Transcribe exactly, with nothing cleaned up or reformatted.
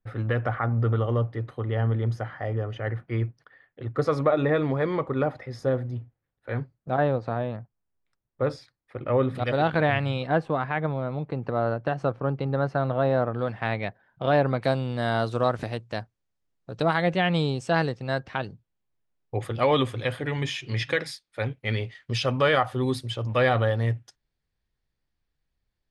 في الداتا حد بالغلط يدخل يعمل يمسح حاجة مش عارف ايه. القصص بقى اللي هي المهمة كلها فتحسها في دي، فاهم؟ ايوه صحيح. بس في الأول وفي في الآخر الاخر يعني اسوأ حاجه م- ممكن تبقى تحصل فرونت اند، مثلا غير لون حاجه، غير مكان آه، زرار في حته، بتبقى حاجات يعني سهله انها تتحل. وفي الأول وفي الآخر مش مش كارثة، فاهم؟ يعني مش هتضيع فلوس، مش هتضيع بيانات.